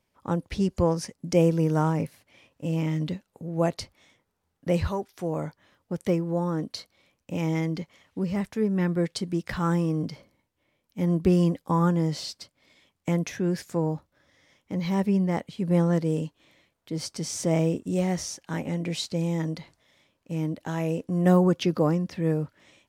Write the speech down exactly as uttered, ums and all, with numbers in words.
on people's daily life and what they hope for, what they want. And we have to remember to be kind and being honest and truthful and having that humility just to say, yes, I understand and I know what you're going through